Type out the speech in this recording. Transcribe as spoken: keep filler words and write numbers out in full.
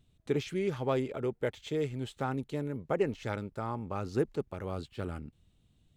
ترٛشیؤنی ہوٲیی اڈو پٮ۪ٹھٕ چھےٚ ہندوستان کٮ۪ن بڑٮ۪ن شہرن تام باضٲبطہ پروازٕ چلان۔